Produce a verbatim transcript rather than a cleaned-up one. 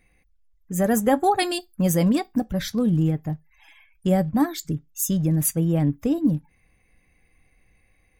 За разговорами незаметно прошло лето, и однажды, сидя на своей антенне,